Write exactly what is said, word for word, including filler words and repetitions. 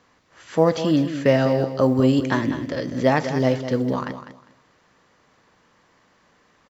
Fourteen fell away and that left one.